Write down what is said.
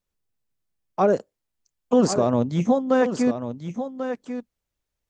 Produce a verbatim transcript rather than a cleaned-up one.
あれ、どうですかあの、日本の野球、日本の野球